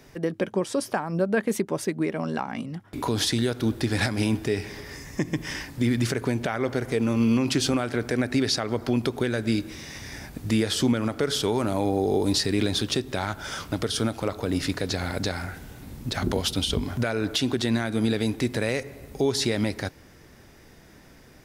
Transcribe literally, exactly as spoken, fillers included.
del percorso standard che si può seguire online. Consiglio a tutti veramente di, di frequentarlo, perché non, non ci sono altre alternative salvo appunto quella di, di assumere una persona o inserirla in società, una persona con la qualifica già, già, già a posto insomma. Dal cinque gennaio duemilaventitré o si è M E C A